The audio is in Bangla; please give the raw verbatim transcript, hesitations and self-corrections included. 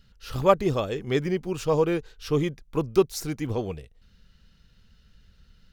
সভাটি হয় মেদিনীপুর শহরের শহীদ প্রদ্যোত্ স্মৃতি ভবনে